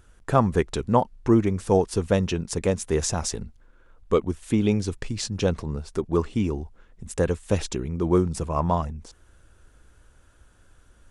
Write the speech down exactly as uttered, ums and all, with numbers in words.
Come, Victor, not brooding thoughts of vengeance against the assassin, but with feelings of peace and gentleness that will heal instead of festering the wounds of our minds.